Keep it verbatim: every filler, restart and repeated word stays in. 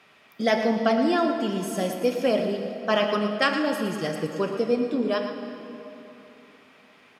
La compañía utiliza este ferry para conectar las islas de Fuerteventura